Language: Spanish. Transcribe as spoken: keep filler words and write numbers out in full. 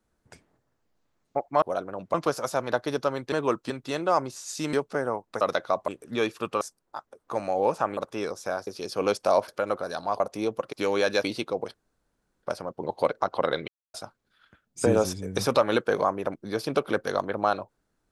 o- ma- por al menos un pan, pues, o sea, mira que yo también te me golpeé, entiendo, a mí sí me dio, pero pues, de acá, pa- yo disfruto ah, como vos a mi partido, o sea, si si solo he estado esperando que haya más partido, porque yo voy allá físico, pues, para eso me pongo a correr, a correr en mi casa, Sí, pero sí, es- sí, sí. eso también le pegó a mi, herm- yo siento que le pegó a mi hermano,